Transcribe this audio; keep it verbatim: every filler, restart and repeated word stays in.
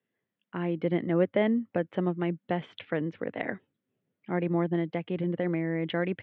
I didn't know it then, but some of my best friends were there. Already more than a decade into their marriage, already